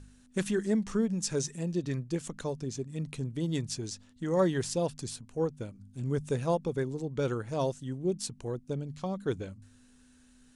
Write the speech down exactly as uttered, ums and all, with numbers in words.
If your imprudence has ended in difficulties and inconveniences, you are yourself to support them, and with the help of a little better health you would support them and conquer them.